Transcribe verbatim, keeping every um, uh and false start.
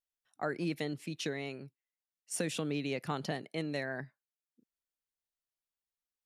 are even featuring social media content in their